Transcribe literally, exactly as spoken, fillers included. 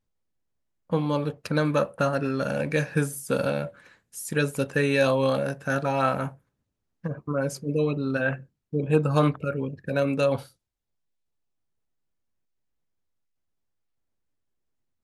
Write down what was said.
أمال الكلام بقى بتاع ال- جهز آه، السيرة الذاتية وتعالى احنا اسمه ده وال- والهيد هانتر والكلام ده.